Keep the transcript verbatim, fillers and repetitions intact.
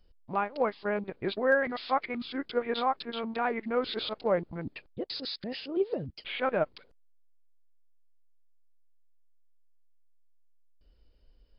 My boyfriend is wearing a fucking suit to his autism diagnosis appointment. It's a special event. Shut up.